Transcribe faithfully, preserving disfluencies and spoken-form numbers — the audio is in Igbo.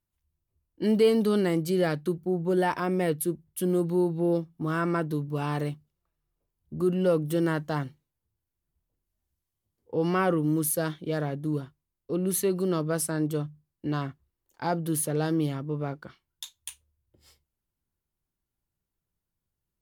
ndị ndu Naịjirịa tupu Bola Ahmed Tinubu bụ Muhammadu Buhari, Goodluck Jonathan, Umaru Musa Yar'Adua, Olusegun Obasanjo na Abdulsalami Abubakar.